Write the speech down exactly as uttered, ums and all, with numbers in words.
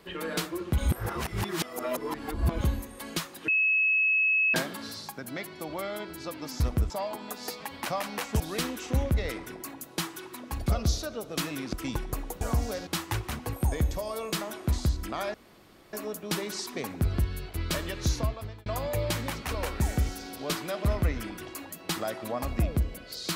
That make the words of the psalmist come true, ring true again. Consider the lilies be, and they toil not, neither do they spin. And yet Solomon in all his glory was never arrayed like one of these.